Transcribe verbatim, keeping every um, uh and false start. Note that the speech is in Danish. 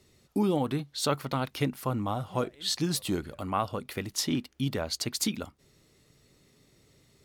Udover det, så er Kvadrat kendt for en meget høj slidstyrke og en meget høj kvalitet i deres tekstiler.